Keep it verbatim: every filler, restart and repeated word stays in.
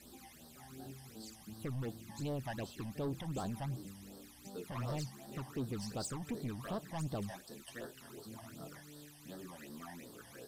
Phần một. Nghe và đọc từng câu trong đoạn văn. Phần hai. Học từ vựng và cấu trúc ngữ pháp quan trọng.